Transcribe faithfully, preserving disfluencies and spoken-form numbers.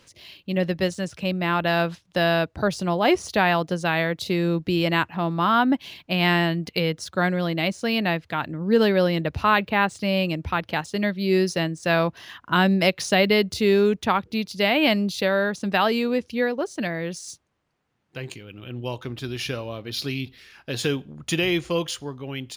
You know, the business came out of the personal lifestyle desire to be an at-home mom, and it's grown really nicely. And I've gotten really, really into podcasting and podcast interviews. And so I'm excited to talk to you today and share some value with your listeners. Thank you, and, and welcome to the show, obviously. Uh, so today, folks, we're going